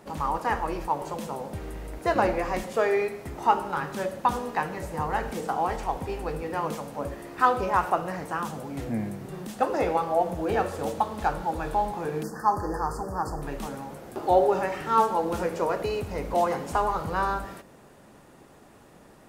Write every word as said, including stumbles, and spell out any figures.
同埋我真係可以放鬆到。即係例如係最困難、最繃緊嘅時候咧，其實我喺床邊永遠都有個重背，敲幾下瞓咧係爭好遠。咁、嗯、譬如話我妹有時好繃緊，我咪幫佢敲幾下、鬆下送俾佢咯。我會去敲，我會去做一啲譬如個人修行啦。